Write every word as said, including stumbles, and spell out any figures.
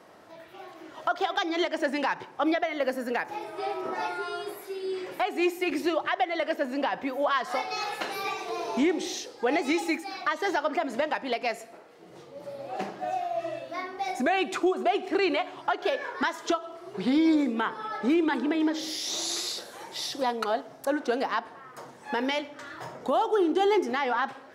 Okay, okanye legacy zingaphi? Omnye abene legacy zingaphi? Ezi six abene legacy zingaphi uAsho? Yimsh, wena ezi six aseza komhlamba zibe ngaphi legacy? Zibe two, zibe three ne? Okay, masijo yima, yima, yima, yima. Shh, uyangqola. Cela ujonge apha. Mamela. Goku into le ndinayo apha.